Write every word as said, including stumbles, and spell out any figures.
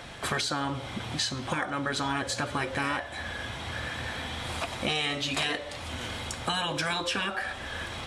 for some, some part numbers on it, stuff like that. And you get a little drill chuck